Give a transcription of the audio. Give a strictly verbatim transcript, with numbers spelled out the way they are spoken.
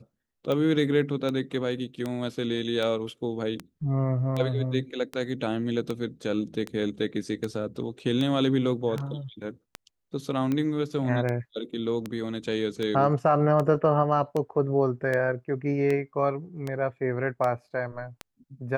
तो अभी भी रिग्रेट होता है देख के भाई कि क्यों ऐसे ले लिया, और उसको भाई हाँ कभी हाँ कभी हाँ देख के लगता है कि टाइम मिले तो फिर चलते खेलते किसी के साथ, तो वो खेलने वाले भी लोग बहुत कम हाँ। हैं इधर। तो सराउंडिंग में वैसे होना अरे चाहिए कि लोग भी होने चाहिए ऐसे। हम सामने होते तो हम आपको खुद बोलते यार, क्योंकि ये एक और मेरा फेवरेट पास टाइम है।